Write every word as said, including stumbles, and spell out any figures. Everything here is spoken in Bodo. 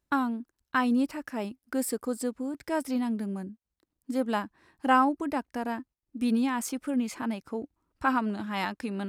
आं आइनि थाखाय गोसोखौ जोबोद गाज्रि नांदोंमोन, जेब्ला रावबो डाक्टारा बिनि आसिफोरनि सानायखौ फाहामनो हायाखैमोन।